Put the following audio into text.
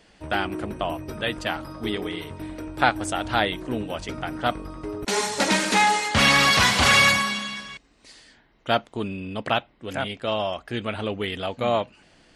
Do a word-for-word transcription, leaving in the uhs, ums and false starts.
ตามคำตอบได้จาก วี โอ เอ ภาคภาษาไทยกรุงวอชิงตันครับครับคุณนพรัตน์วันนี้ก็คืนวันฮาโลวีนแล้วก็